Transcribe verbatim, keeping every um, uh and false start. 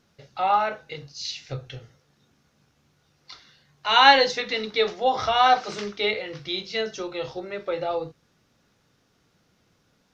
R H factor R H factor यानी कि वो खास किस्म के एंटीजन्स जो कि खून में पैदा होते